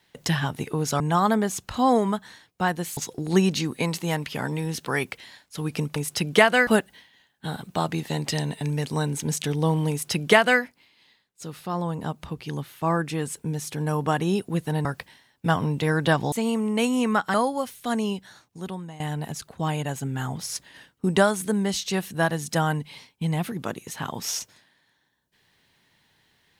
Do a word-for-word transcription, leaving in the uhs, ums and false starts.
to have the Ozark anonymous poem by the lead you into the N P R news break so we can piece together, put uh, Bobby Vinton and Midland's Mister Lonely's together. So following up Pokey Lafarge's Mister Nobody with an Dark Mountain Daredevil. Same name. I know a funny little man as quiet as a mouse who does the mischief that is done in everybody's house.